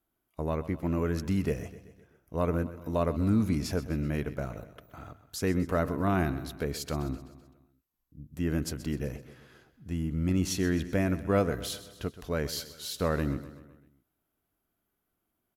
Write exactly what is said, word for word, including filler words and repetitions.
A lot of people know it as D-Day. A lot of it, a lot of movies have been made about it. Uh, Saving Private Ryan is based on the events of D-Day. The miniseries Band of Brothers took place starting